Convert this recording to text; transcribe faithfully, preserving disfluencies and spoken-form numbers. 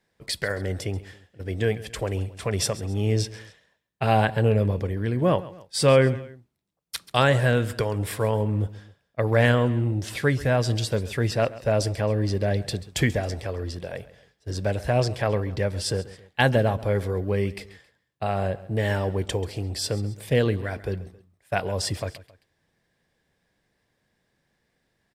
experimenting. I've been doing it for twenty, twenty-something years, uh, and I know my body really well. So I have gone from around three thousand, just over three thousand calories a day to two thousand calories a day. So there's about a one thousand calorie deficit. Add that up over a week. Uh, now we're talking some fairly rapid fat loss if I can.